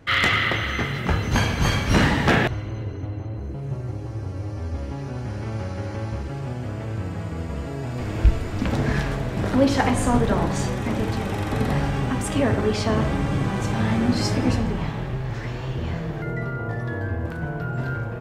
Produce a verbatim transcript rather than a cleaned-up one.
Alicia, I saw the dolls. I did too. I'm scared, Alicia. It's fine. We'll just figure something out.